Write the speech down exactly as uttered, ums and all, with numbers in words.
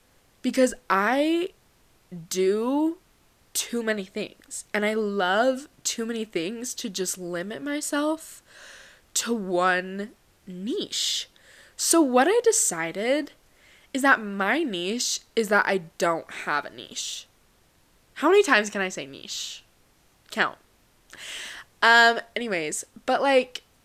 because I do too many things, and I love too many things to just limit myself to one niche. So what I decided is that my niche is that I don't have a niche. How many times can I say niche? Count. Um, anyways, but like,